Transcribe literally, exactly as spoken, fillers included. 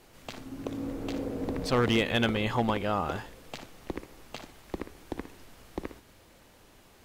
It's already an enemy, oh my god.